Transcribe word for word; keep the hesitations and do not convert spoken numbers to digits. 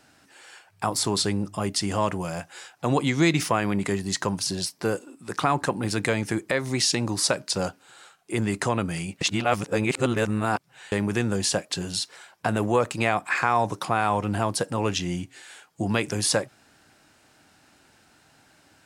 outsourcing I T hardware. And what you really find when you go to these conferences, that the cloud companies are going through every single sector in the economy and within those sectors, and they're working out how the cloud and how technology will make those sectors